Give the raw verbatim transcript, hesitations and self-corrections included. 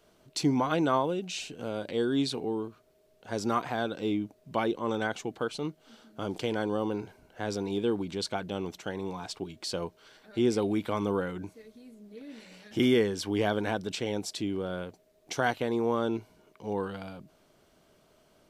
To my knowledge, uh, Aries or has not had a bite on an actual person. Um, Canine Roman hasn't either. We just got done with training last week, so okay. He is a week on the road. So he's new. new. He is. We haven't had the chance to uh, track anyone or uh,